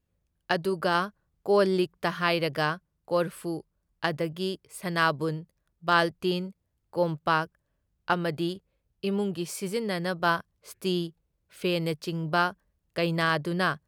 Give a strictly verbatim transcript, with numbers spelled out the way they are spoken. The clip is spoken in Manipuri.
ꯑꯗꯨꯒ ꯀꯣꯜ ꯂꯤꯛꯇ ꯍꯥꯏꯔꯒ ꯀꯣꯔꯐꯨ, ꯑꯗꯒꯤ ꯁꯅꯥꯕꯨꯟ, ꯕꯥꯜꯇꯤꯟ, ꯀꯣꯝꯄꯥꯛ ꯑꯃꯗꯤ ꯏꯃꯨꯡꯒꯤ ꯁꯤꯖꯤꯟꯅꯅꯕ ꯁ꯭ꯇꯤ, ꯐꯦꯟꯅꯆꯤꯡꯕ ꯀꯩꯅꯥꯗꯨꯅ